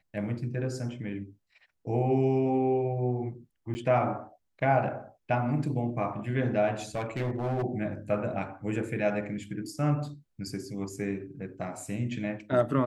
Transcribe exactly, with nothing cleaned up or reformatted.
É muito interessante mesmo. Ô, Gustavo, cara, tá muito bom o papo, de verdade. Só que eu vou, né, tá, ah, hoje é feriado aqui no Espírito Santo. Não sei se você está ciente, né? Tipo, Ah, pronto.